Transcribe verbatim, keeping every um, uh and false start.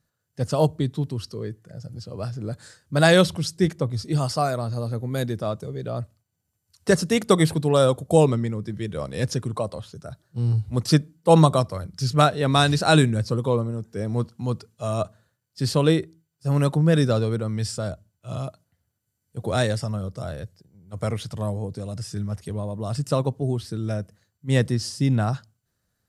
Tiedätkö, oppii tutustua itteensä, niin se on vähän silleen. Mä näin joskus TikTokissa ihan sairaan sellaisen joku meditaatiovideon. Tiedätkö, TikTokissa kun tulee joku kolmen minuutin video, niin et sä kyllä katso sitä. Mm. Mut sit ton mä katoin. Siis mä, ja mä en edes älynnyt, että se oli kolme minuuttia, mut, mut uh, siis se oli semmonen joku meditaatiovideo, missä uh, joku äijä sanoi jotain, että no perussit rauhoitu ja laita silmätkin, bla bla bla. Sit se alkoi puhua silleen, että mieti sinä